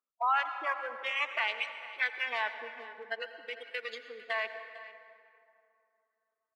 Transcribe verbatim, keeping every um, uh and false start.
और क्या बोलते हैं टाइमिंग क्या-क्या है आपकी फ़ोन की? मतलब सुबह कितने बजे खुलता है?